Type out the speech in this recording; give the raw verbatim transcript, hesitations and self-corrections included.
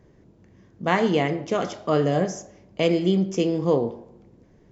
Bai Yan George Oehlers and Lim Cheng Hoe